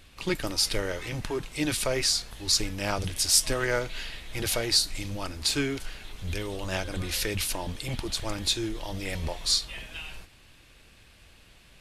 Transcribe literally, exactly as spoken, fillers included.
Click on the stereo input interface. We'll see now that it's a stereo interface in one and two. They're all now going to be fed from inputs one and two on the M box.